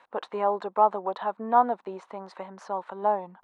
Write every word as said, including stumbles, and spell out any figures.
But the elder brother would have none of these things for himself alone.